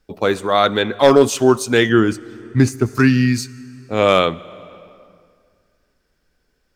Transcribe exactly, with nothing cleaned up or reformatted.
plays Rodman. Arnold Schwarzenegger is Mister Freeze. Uh,